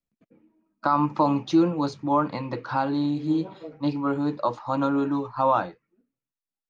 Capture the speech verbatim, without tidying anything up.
Kam Fong Chun was born in the Kalihi neighborhood of Honolulu, Hawaii.